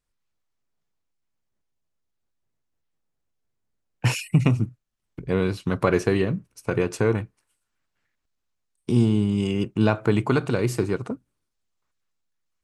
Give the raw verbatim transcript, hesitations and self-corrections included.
Es- me parece bien, estaría chévere. Y la película te la viste, ¿cierto?